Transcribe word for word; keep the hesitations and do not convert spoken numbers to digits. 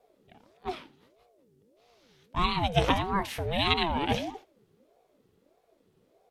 Wow, it kind of worked for me anyway.